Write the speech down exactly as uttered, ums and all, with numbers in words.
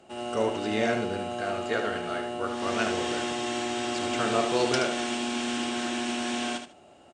go to the end, and then down at the other end I work on that a little bit. So turn it up a little bit.